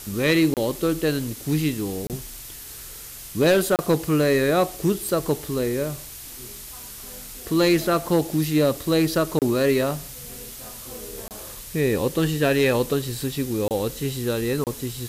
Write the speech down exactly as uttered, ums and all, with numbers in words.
well이고 어떨 때는 good이죠. well soccer player야, good soccer player야? play soccer good이야, play soccer well이야? 예, 어떤 시 자리에 어떤 시 쓰시고요. 어찌 시 자리에는 어찌 시